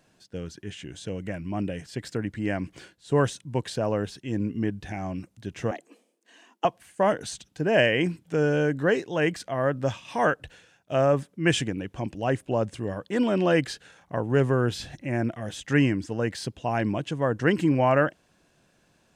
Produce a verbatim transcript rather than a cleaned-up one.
those issues. So again, Monday, six thirty p.m., Source Booksellers in Midtown Detroit. Up first today, the Great Lakes are the heart of Michigan. They pump lifeblood through our inland lakes, our rivers, and our streams. The lakes supply much of our drinking water